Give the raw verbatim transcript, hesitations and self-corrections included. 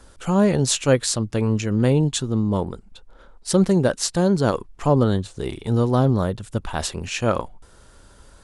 Try and strike something germane to the moment, something that stands out prominently in the limelight of the passing show.